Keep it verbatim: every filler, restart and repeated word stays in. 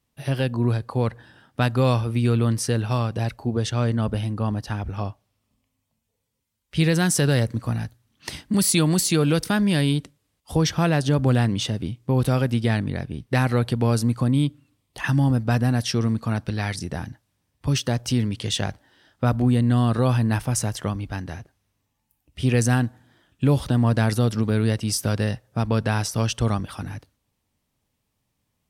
حق گروه کور و گاه ویولونسل ها در کوبش های نابهنگام طبل ها. پیرزن صدایت می کند. موسیو موسیو لطفاً میایید؟ خوشحال از جا بلند می شوی. به اتاق دیگر می روی. در را که باز می کنی تمام بدنت شروع می کند به لرزیدن. پشتت تیر می کشد و بوی نار راه نفست را می بندد. پیرزن لخت مادرزاد روبرویت ایستاده و با دستهاش تو را می خواند.